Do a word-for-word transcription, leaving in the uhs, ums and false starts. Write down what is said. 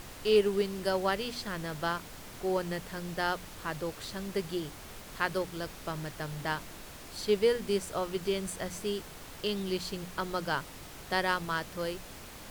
ꯏꯔꯋꯤꯟꯒ ꯋꯥꯔꯤ ꯁꯥꯅꯕ ꯀꯣꯟꯅꯊꯪꯗ ꯐꯥꯗꯣꯛꯁꯪꯗꯒꯤ ꯊꯥꯗꯣꯛꯂꯛꯄ ꯃꯇꯝꯗ ꯁꯤꯚꯤꯜ ꯗꯤꯁꯑꯣꯕꯤꯗꯤꯌꯦꯟꯁ ꯑꯁꯤ ꯏꯪ ꯂꯤꯁꯤꯡ ꯑꯃꯒ ꯇꯔꯥꯃꯥꯊꯣꯢ